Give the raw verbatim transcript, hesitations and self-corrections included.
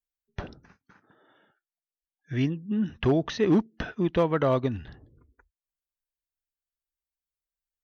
Vinden tok seg opp utover dagen.